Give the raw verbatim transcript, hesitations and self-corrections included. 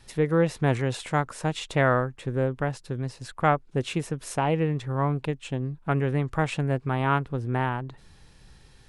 Vigorous measures struck such terror to the breast of Missus Krupp that she subsided into her own kitchen under the impression that my aunt was mad.